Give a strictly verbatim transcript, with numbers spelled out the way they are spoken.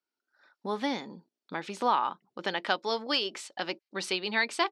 Well then, Murphy's Law, within a couple of weeks of receiving her acceptance,